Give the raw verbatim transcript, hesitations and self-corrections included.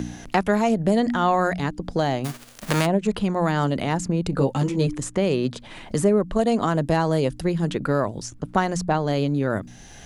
After I had been an hour at the play, the manager came around and asked me to go underneath the stage as they were putting on a ballet of three hundred girls, the finest ballet in Europe.